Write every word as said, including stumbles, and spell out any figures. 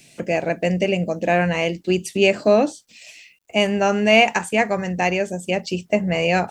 porque de repente le encontraron a él tweets viejos en donde hacía comentarios, hacía chistes medio